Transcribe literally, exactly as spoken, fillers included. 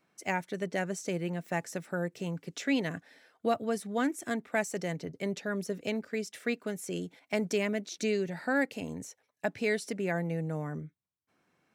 After the devastating effects of Hurricane Katrina, what was once unprecedented in terms of increased frequency and damage due to hurricanes appears to be our new norm.